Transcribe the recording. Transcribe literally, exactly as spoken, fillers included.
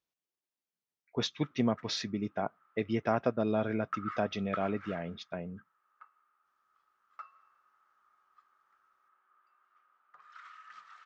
Quest'ultima possibilità è vietata dalla relatività generale di Einstein.